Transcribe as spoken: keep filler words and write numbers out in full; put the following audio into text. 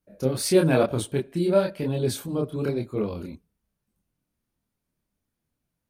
sia nella prospettiva che nelle sfumature dei colori.